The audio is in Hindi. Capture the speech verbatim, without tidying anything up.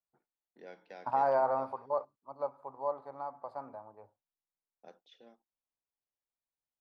या क्या हाँ कहते यार, हैं? हमें फुटबॉल मतलब फुटबॉल खेलना पसंद है मुझे। अच्छा।